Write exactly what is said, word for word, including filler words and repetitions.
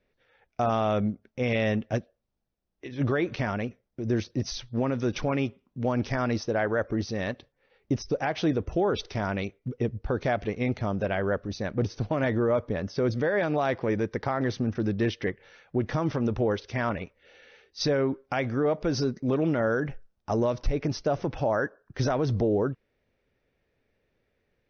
Um, and uh, it's a great county. There's, it's one of the twenty-one counties that I represent. It's the, actually the poorest county per capita income that I represent, but it's the one I grew up in. So it's very unlikely that the congressman for the district would come from the poorest county. So I grew up as a little nerd. I loved taking stuff apart because I was bored.